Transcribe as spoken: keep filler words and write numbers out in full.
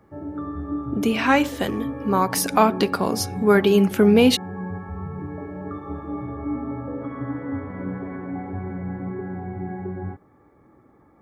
The hyphen marks articles where the information